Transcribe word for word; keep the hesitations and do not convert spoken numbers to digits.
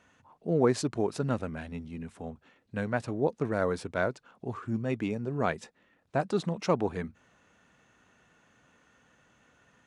always supports another man in uniform, no matter what the row is about or who may be in the right. That does not trouble him.